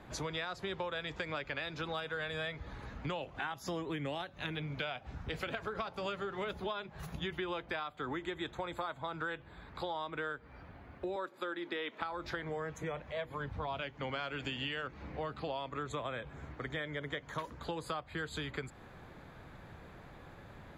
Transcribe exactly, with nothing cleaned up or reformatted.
So when you ask me about anything like an engine light or anything, no, absolutely not. And, and uh, if it ever got delivered with one, you'd be looked after. We give you a twenty-five hundred kilometer or thirty day powertrain warranty on every product, no matter the year or kilometers on it. But again, gonna get co close up here so you can